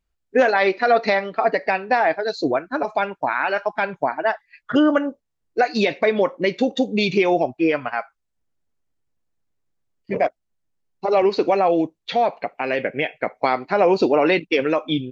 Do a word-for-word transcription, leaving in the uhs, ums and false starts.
เพื่ออะไรถ้าเราแทงเขาอาจจะกันได้เขาจะสวนถ้าเราฟันขวาแล้วเขากันขวาได้คือมันละเอียดไปหมดในทุกๆดีเทลของเกมอะครับคือแบบถ้าเรารู้สึกว่าเราชอบกับอะไรแบบเนี้ยกับความถ้าเรารู้สึกว่าเราเล่นเกมแล้วเราอิน